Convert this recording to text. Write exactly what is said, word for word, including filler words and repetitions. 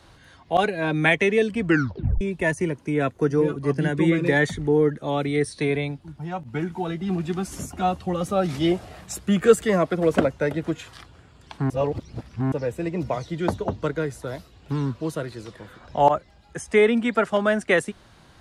और मटेरियल की बिल्ड कैसी लगती है आपको, जो जितना भी डैशबोर्ड और ये स्टीयरिंग? भैया बिल्ड क्वालिटी मुझे बस इसका थोड़ा सा ये स्पीकर्स के यहाँ पे थोड़ा सा लगता है कि कुछ सब ऐसे, लेकिन बाकी जो इसका ऊपर का हिस्सा है वो सारी चीजें परफेक्ट। और स्टीयरिंग की परफॉर्मेंस कैसी?